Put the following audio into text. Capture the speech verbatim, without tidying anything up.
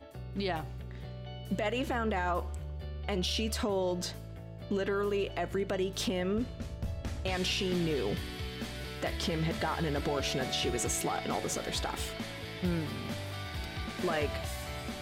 Yeah. Betty found out, and she told literally everybody Kim, and she knew that Kim had gotten an abortion and she was a slut and all this other stuff. Mm. Like,